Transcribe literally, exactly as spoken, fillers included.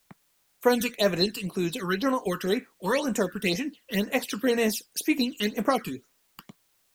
Forensic evidence includes original oratory, oral interpretation, and extemporaneous speaking and impromptu.